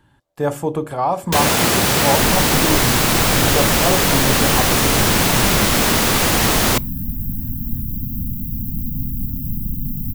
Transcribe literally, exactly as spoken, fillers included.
Der Fotograf machte sofort nach Süden, das Erdkundige abzuleiten.